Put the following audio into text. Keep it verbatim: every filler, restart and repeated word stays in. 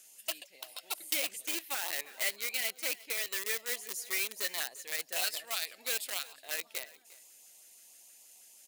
detail. sixty-five, and you're going to take care of the rivers, the streams, and us, right, Doug? That's right. I'm going to try. Okay.